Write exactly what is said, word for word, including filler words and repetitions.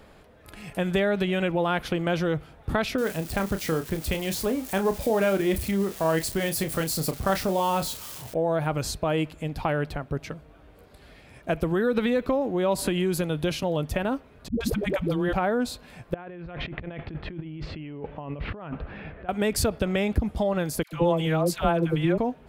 And there the unit will actually measure pressure and temperature continuously and report out if you are experiencing, for instance, a pressure loss or have a spike in tire temperature. At the rear of the vehicle, we also use an additional antenna just to pick up the rear tires. That is actually connected to the E C U on the front. That makes up the main components that go on the outside of the vehicle.